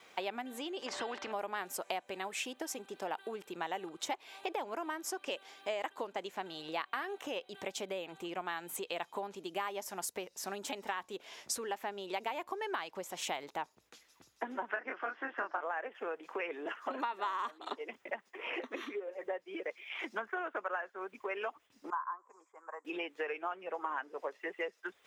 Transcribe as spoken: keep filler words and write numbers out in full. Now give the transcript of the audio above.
Aya Manzini, il suo ultimo romanzo è appena uscito, si intitola Ultima la luce ed è un romanzo che eh, racconta di famiglia. Anche i precedenti i romanzi e racconti di Gaia sono, spe- sono incentrati sulla famiglia. Gaia, come mai questa scelta? Ma perché forse so parlare solo di quello. Ma va! Mi viene, mi viene da dire. Non solo so parlare solo di quello, ma anche mi sembra di leggere in ogni romanzo, qualsiasi esso